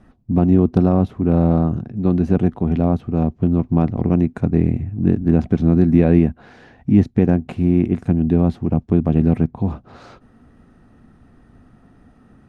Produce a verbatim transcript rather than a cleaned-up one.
van y botan la basura donde se recoge la basura pues normal, orgánica de, de, de las personas del día a día y esperan que el camión de basura pues vaya y lo recoja.